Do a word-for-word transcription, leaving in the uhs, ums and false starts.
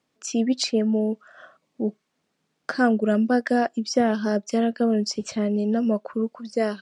biciye mu bukangurambaga ibyaha byaragabanutse cyane n'amakuru ku byaha